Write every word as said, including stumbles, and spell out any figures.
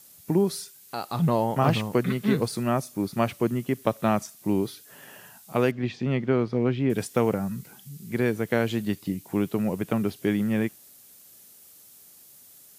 plus. A, ano. Máš ano. podniky osmnáct plus, máš podniky patnáct plus, ale když si někdo založí restaurant, kde zakáže děti kvůli tomu, aby tam dospělí měli